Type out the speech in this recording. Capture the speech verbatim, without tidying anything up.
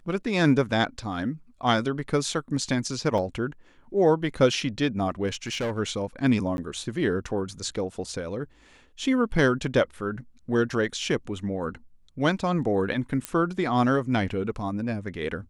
But at the end of that time, either because circumstances had altered, or because she did not wish to show herself any longer severe towards the skilful sailor, she repaired to Deptford, where Drake's ship was moored, went on board, and conferred the honour of knighthood upon the navigator.